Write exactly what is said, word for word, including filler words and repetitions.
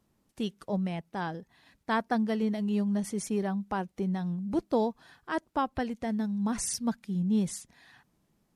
plastic o metal. Tatanggalin ang iyong nasisirang parte ng buto at papalitan ng mas makinis.